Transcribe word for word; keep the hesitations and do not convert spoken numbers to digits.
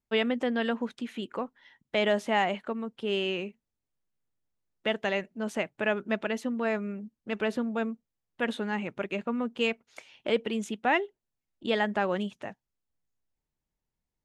Obviamente no lo justifico, pero o sea, es como que Bertale, no sé, pero me parece un buen, me parece un buen personaje, porque es como que el principal y el antagonista.